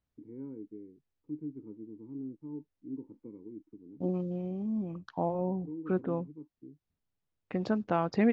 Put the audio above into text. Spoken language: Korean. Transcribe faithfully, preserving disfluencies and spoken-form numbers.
그래야 이게 컨텐츠 가지고서 하는 사업인 것 같더라고, 유튜브는. 음, 어, 그런 거 그래도 한번 해봤지. 괜찮다. 재밌,